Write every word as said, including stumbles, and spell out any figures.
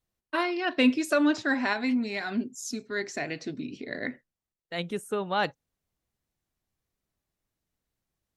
Hi, yeah, thank you so much for having me. I'm super excited to be here. Thank you so much.